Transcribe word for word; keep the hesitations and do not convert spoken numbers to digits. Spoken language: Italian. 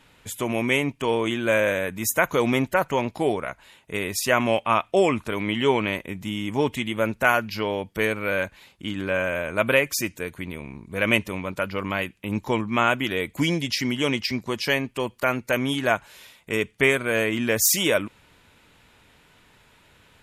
questo momento il distacco è aumentato ancora, eh, siamo a oltre un milione di voti di vantaggio per il, la Brexit, quindi un, veramente un vantaggio ormai incolmabile, quindici milioni cinquecentottantamila eh, per il sì